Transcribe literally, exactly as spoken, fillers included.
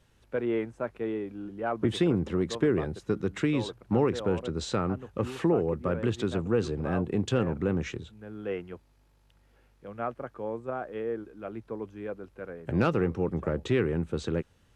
We've seen through experience that the trees more exposed to the sun are flawed by blisters of resin and internal blemishes. Another important criterion for selecting